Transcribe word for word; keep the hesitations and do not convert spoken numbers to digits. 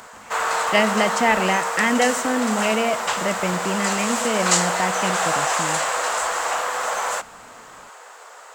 Tras la charla, Anderson muere repentinamente de un ataque al corazón.